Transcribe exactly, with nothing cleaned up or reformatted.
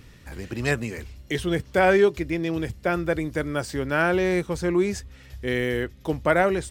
De primer nivel. Es un estadio que tiene un estándar internacional, eh, José Luis, eh, comparables